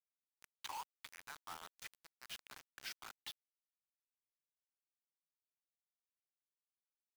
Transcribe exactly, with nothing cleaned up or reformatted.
Tonkiller war gespannt.